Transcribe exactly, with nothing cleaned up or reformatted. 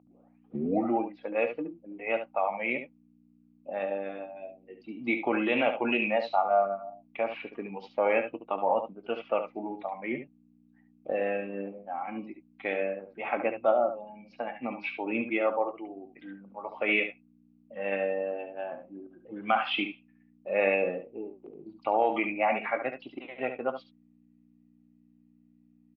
الفول والفلافل اللي هي الطعمية. آه، دي, دي كلنا كل الناس على كافة المستويات والطبقات بتفطر فول وطعمية. آه، عندك آه، في حاجات بقى مثلا احنا مشهورين بيها برضو، الملوخية، آه، المحشي، آه، الطواجن، يعني حاجات كتيرة كده.